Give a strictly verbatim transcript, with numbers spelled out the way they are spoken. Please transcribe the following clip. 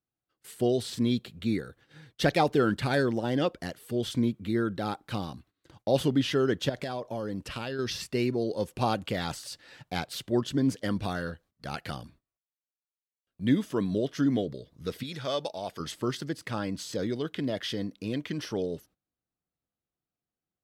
Full Sneak Gear. Check out their entire lineup at full sneak gear dot com. Also be sure to check out our entire stable of podcasts at sportsmans empire dot com. New from Moultrie Mobile, the Feed Hub offers first-of-its-kind cellular connection and control